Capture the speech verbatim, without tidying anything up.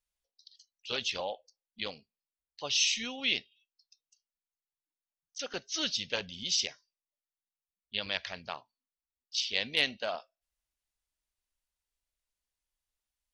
追求用pursuing这个自己的理想，你有没有看到前面的